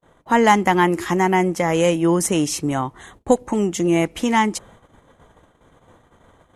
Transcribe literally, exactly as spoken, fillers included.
환난당한 가난한 자의 요새이시며 폭풍 중에 피난